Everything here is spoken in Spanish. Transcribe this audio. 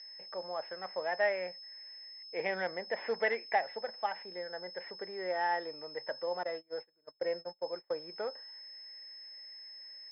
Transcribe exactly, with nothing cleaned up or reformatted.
es como hacer una fogata, es, es en un ambiente súper, claro, súper fácil, en un ambiente súper ideal, en donde está todo maravilloso, que uno prende un poco el fueguito.